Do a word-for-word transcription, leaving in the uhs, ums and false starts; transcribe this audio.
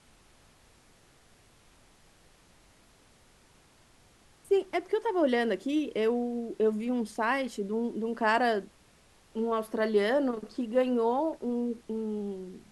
Sim, é porque eu tava olhando aqui, eu, eu vi um site de um, de um cara, um australiano, que ganhou um, um